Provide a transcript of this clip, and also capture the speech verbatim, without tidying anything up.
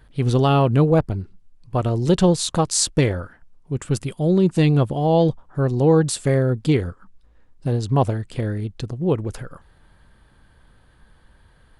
He was allowed no weapon but a little Scots spear, which was the only thing of all her lord's fair gear that his mother carried to the wood with her.